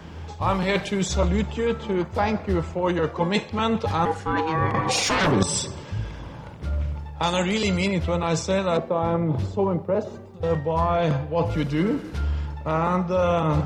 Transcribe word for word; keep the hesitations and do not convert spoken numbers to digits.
I'm here to salute you, to thank you for your commitment and for your service. And I really mean it when I say that I'm so impressed uh, by what you do. And uh,